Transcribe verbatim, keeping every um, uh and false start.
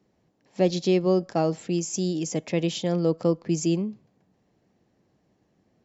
Vegetable Jalfrezi is a traditional local cuisine